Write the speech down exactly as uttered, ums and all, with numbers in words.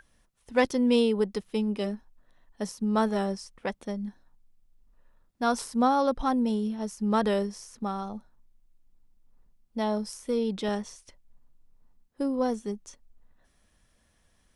Threaten me with the finger, as mothers threaten. Now smile upon me as mothers smile. Now say just, who was it